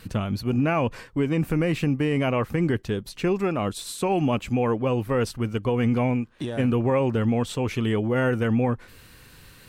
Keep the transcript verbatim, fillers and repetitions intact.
times. But now, with information being at our fingertips, children are so much more well-versed with the going on yeah. in the world. They're more socially aware. They're more